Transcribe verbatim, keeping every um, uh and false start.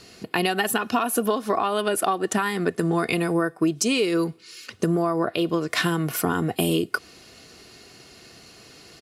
I know that's not possible for all of us all the time, but the more inner work we do, the more we're able to come from a